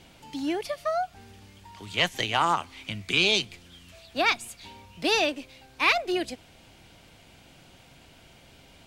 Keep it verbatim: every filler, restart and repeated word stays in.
Beautiful? Oh, yes, they are. And big. Yes, big and beautiful.